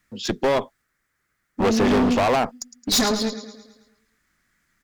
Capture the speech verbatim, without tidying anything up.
do cipó? Você hum, já ouviu falar? Já ouvi.